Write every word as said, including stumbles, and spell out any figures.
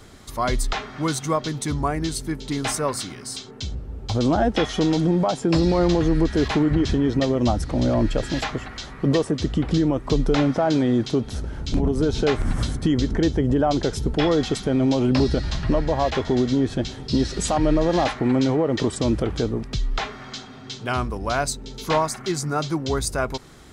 fights was dropping to minus fifteen Celsius. Ви знаєте, що на Донбасі зимою може бути холодніше, ніж на Вернадському, я вам чесно скажу. Тут досить такий клімат континентальний, і тут морози ще в тих відкритих ділянках степової частини можуть бути набагато холодніше, ніж саме на Вернадському. Ми не говоримо про всю Антарктиду. Nonetheless, frost is not the worst type of